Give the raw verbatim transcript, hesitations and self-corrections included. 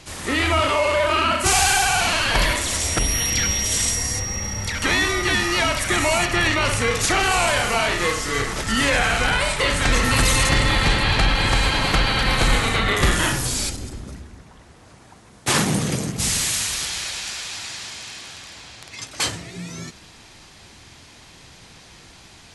超やばいです。やばいですね。